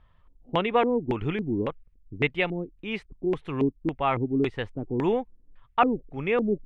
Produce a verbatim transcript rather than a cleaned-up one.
শনিবাৰৰ গধূলিবোৰত যেতিয়া মই ইষ্ট কোষ্ট ৰোডটো পাৰ হ'বলৈ চেষ্টা কৰোঁ আৰু কোনেও মোক